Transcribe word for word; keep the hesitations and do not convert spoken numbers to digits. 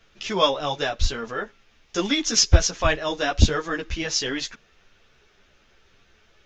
Q L L D A P server deletes a specified L D A P server in a P S series group.